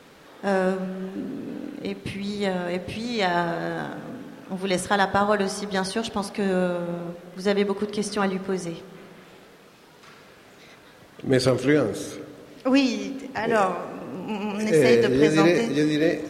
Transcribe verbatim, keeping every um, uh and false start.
Euh, et puis, euh, et puis euh, on vous laissera la parole aussi, bien sûr. Je pense que vous avez beaucoup de questions à lui poser. Mes influences. Oui, alors, on essaye eh, de présenter. Je dirais, je dirais